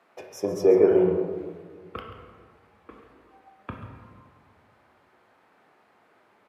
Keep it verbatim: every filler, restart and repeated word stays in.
sind sehr gering.